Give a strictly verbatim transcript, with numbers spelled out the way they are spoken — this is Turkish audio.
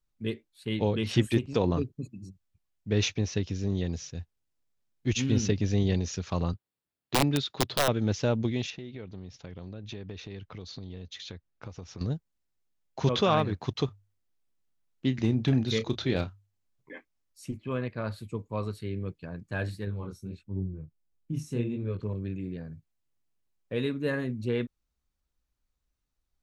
Ve şey O hibritte olan beş yüz sekiz, beş yüz sekiz. beş bin sekizin yenisi. üç bin Hmm. sekizin yenisi falan. Dümdüz kutu abi. Mesela bugün şeyi gördüm Instagram'da. C beş Aircross'un yeni çıkacak kasasını. Kutu Çok abi aynen. kutu. Bildiğin Yani dümdüz şey, kutu ya. Citroen'e karşı çok fazla şeyim yok yani. Tercihlerim arasında hiç bulunmuyor. Hiç sevdiğim bir otomobil değil yani. Hele bir de yani C